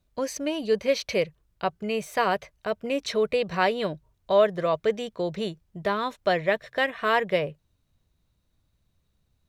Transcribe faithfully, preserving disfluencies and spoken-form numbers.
उसमें युधिष्ठिर, अपने साथ अपने छोटे भाइयों, और द्रौपदी को भी, दाँव पर रखकर हार गए।